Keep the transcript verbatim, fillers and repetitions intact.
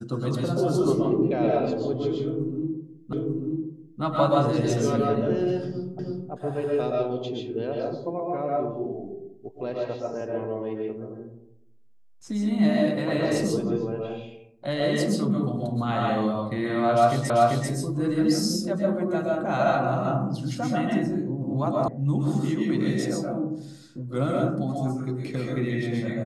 Eu tô bem esperançoso. Cara, explodiu. Não, pode fazer isso. Eu até aproveitado o multiverso e colocado o, o Flash da série normalmente também. Sim, é, é, é isso. É esse o meu ponto maior, porque eu acho que, eu acho que eles poderiam se aproveitar do cara lá, justamente o, o ator no filme. Esse é o, o grande ponto que eu queria chegar.